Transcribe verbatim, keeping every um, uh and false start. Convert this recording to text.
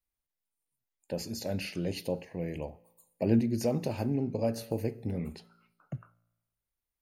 Das ist ein schlechter Trailer, weil er die gesamte Handlung bereits vorwegnimmt.